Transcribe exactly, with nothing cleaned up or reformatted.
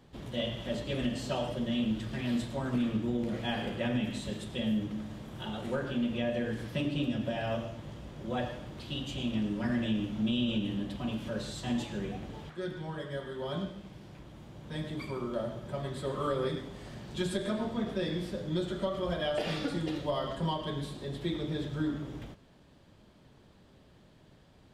that has given itself the name Transforming Gould Academics. It's been uh, working together, thinking about what teaching and learning mean in the twenty-first century. Good morning, everyone. Thank you for uh, coming so early. Just a couple quick things. Mister Cookville had asked me to uh, come up and, and speak with his group